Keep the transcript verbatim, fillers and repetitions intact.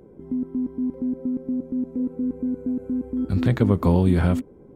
And think of a goal you have